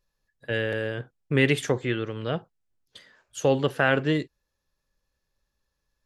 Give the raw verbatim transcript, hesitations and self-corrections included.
Ee, Merih çok iyi durumda. Solda Ferdi